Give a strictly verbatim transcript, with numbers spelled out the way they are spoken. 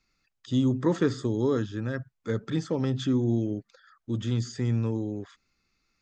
que o professor hoje, né, é, principalmente o, o de ensino